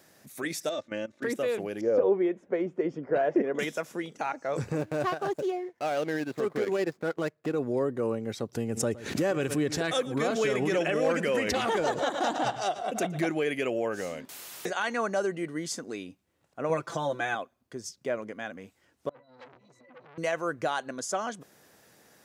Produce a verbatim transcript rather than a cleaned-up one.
Free stuff, man. Free, free stuff's food. The way to go. Soviet space station crashing. Everybody gets a free taco. Tacos here. All right, let me read this real quick. A good way to start, like, get a war going or something. It's like, like yeah, but if we attack a Russia, good way to get we'll, a war going. Free taco. That's a good way to get a war going. I know another dude recently. I don't want to call him out because Gavin will get mad at me. But never gotten a massage.